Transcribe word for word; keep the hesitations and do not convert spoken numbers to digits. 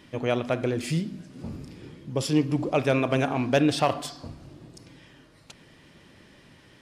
ñu ko yàlla tàggaleel fii ba suñu dugg aljanna bañ a am benn charte